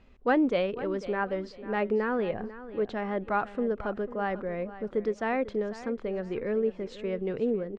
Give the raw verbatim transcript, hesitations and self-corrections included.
One day it was Mather's Magnalia, which I had brought from the public library with a desire to know something of the early history of New England.